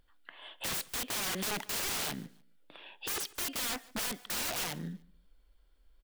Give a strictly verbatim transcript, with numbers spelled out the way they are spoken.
He's bigger than I am. He's bigger than I am.